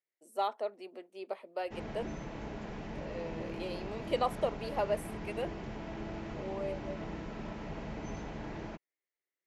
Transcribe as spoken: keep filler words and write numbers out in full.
الزعتر دي ب دي باحبها جدًا، آآ يعني ممكن أفطر بيها بس كده، و